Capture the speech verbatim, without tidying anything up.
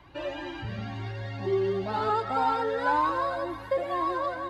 una palabra